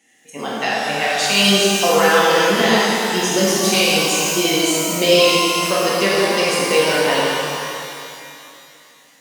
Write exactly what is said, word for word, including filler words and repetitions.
Anything like that. They have chains around their neck. These links of chains is made from the different things that they learn how to do.